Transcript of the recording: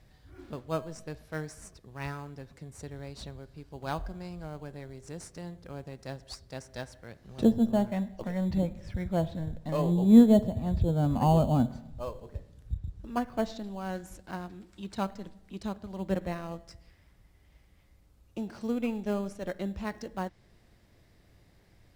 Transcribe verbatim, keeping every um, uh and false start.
But what was the first round of consideration? Were people welcoming, or were they resistant, or they're just des- des- desperate? Just a second. Okay. We're going to take three questions, and oh, okay. you get to answer them all at once. Oh, okay. My question was, um, you talked to, you talked a little bit about including those that are impacted by